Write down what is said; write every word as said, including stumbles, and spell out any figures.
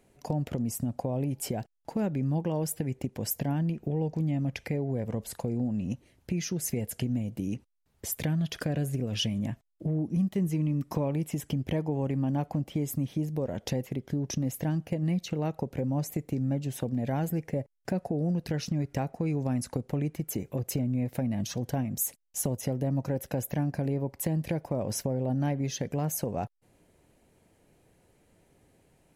kompromisna koalicija koja bi mogla ostaviti po strani ulogu Njemačke u Europskoj uniji, pišu svjetski mediji. Stranačka razilaženja. U intenzivnim koalicijskim pregovorima nakon tijesnih izbora četiri ključne stranke neće lako premostiti međusobne razlike kako u unutrašnjoj, tako i u vanjskoj politici, ocjenjuje Financial Times. Socijaldemokratska stranka lijevog centra, koja je osvojila najviše glasova,